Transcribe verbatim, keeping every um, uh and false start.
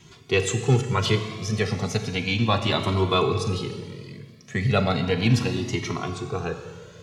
der Zukunft. Manche sind ja schon Konzepte der Gegenwart, die einfach nur bei uns nicht für jedermann in der Lebensrealität schon Einzug gehalten.